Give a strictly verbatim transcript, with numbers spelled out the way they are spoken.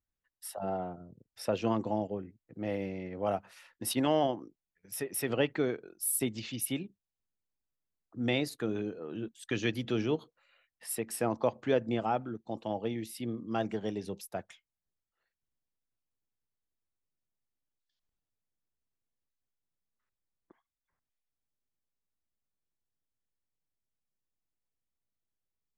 Ça ça joue un grand rôle. Mais voilà. Mais sinon, c'est c'est vrai que c'est difficile, mais ce que, ce que je dis toujours, c'est que c'est encore plus admirable quand on réussit malgré les obstacles.